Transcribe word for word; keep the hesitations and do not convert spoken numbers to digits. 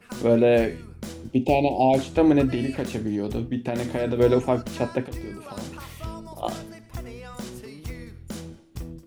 Böyle bir tane ağaçta mı ne delik açabiliyordu. Bir tane kayada böyle ufak bir çatlak atıyordu falan.